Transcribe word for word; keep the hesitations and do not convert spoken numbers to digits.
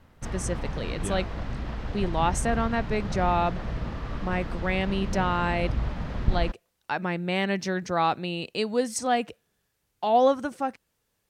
specifically. It's yeah. like we lost out on that big job. My Grammy died. Like my manager dropped me. It was like all of the fucking